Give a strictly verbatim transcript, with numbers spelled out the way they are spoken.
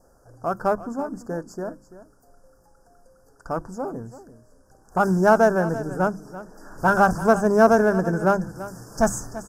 Aa karpuz varmış gerçi ya. Karpuz var mıymış? Lan niye haber vermediniz lan? Lan karpuzlar size niye haber vermediniz lan? Kes.